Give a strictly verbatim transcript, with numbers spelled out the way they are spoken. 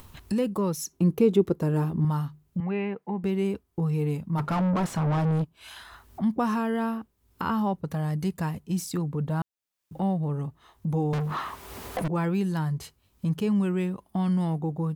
Lagos, nke jupụtara ma nwee obere ohere maka mgbasawanye, mpaghara ahọpụtara dịka isi obodo ọhụrụ bụ Gwariland, nke nwere ọnụọgụgụ